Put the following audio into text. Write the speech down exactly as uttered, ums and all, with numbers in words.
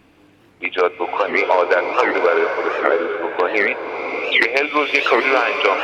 ایجاد بکنی، عادت‌هایی رو برای خودت تعریف بکنی، چهل روز یه کاری رو انجام